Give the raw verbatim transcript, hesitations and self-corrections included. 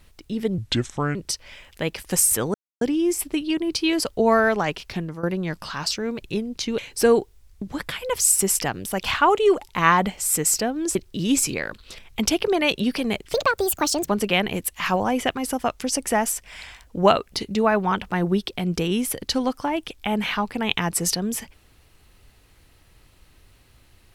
even different like facilities that you need to use, or like converting your classroom into. So what kind of systems, like how do you add systems easier? And take a minute, you can think about these questions. Once again, it's how will I set myself up for success? What do I want my week and days to look like? And how can I add systems